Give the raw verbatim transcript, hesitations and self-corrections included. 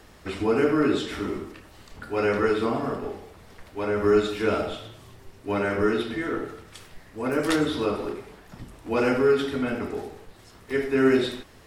Whatever is true, whatever is honorable, whatever is just, whatever is pure, whatever is lovely, whatever is commendable, if there is